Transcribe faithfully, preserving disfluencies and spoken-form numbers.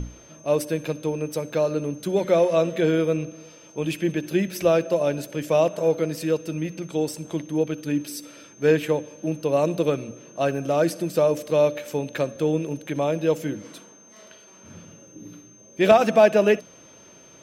aus den Kantonen Sankt Gallen und Thurgau angehören und ich bin Betriebsleiter eines privat organisierten mittelgroßen Kulturbetriebs, welcher unter anderem einen Leistungsauftrag von Kanton und Gemeinde erfüllt. Gerade bei der letzten